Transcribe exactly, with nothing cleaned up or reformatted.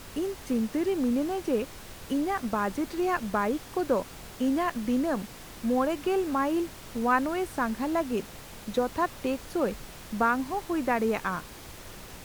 ᱤᱧ ᱪᱤᱱᱛᱟᱹ ᱨᱮ ᱢᱤᱱᱟᱹᱧᱟ ᱡᱮ ᱤᱧᱟᱹᱜ ᱵᱟᱡᱮᱴ ᱨᱮᱭᱟᱜ ᱵᱟᱭᱤᱠ ᱠᱚᱫᱚ ᱤᱧᱟᱹᱜ ᱫᱤᱱᱟᱹᱢ ᱢᱚᱬᱮ ᱜᱮᱞ ᱢᱟᱭᱤᱞ ᱳᱣᱟᱱ ᱳᱭᱮ ᱥᱟᱸᱜᱷᱟᱨ ᱞᱟᱹᱜᱤᱫ ᱡᱚᱛᱷᱟᱛ ᱴᱮᱠᱥᱚᱭ ᱵᱟᱝ ᱦᱚᱸ ᱦᱩᱭ ᱫᱟᱲᱮᱭᱟᱜᱼᱟ ᱾